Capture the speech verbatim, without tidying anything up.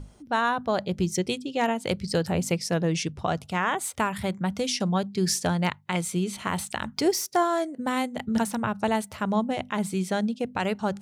و با اپیزودی دیگر از اپیزودهای سکسولوژی پادکست در خدمت شما دوستان عزیز هستم. دوستان، من می‌خواستم اول از تمام عزیزانی که برای پادکست